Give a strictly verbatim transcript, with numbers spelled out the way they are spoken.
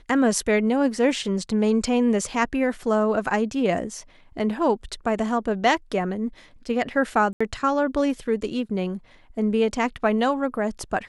Emma spared no exertions to maintain this happier flow of ideas, and hoped, by the help of backgammon, to get her father tolerably through the evening, and be attacked by no regrets but